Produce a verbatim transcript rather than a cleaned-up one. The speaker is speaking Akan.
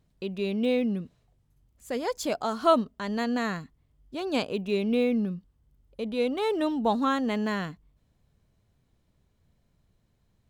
aduonu enum. Sɛ yɛkyɛ ɔha mu anan a, yɛnya aduonu enum. Aduonu enum bɔ ho anan a,